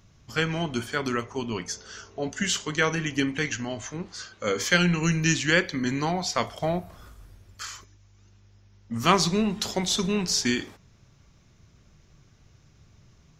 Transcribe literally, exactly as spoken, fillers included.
vraiment de faire de la cour d'Oryx. En plus, regardez les gameplays que je m'en fous. Euh, faire une rune désuète, maintenant, ça prend pff, vingt secondes, trente secondes, c'est...